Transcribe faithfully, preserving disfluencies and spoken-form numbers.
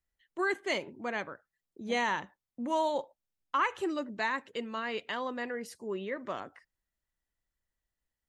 We're a thing, whatever. Yeah. Well, I can look back in my elementary school yearbook